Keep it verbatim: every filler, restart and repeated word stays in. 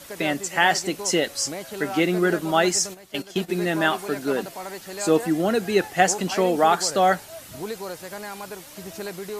fantastic tips for getting rid of mice and keeping them out for good. So if you want to be a pest control rock star,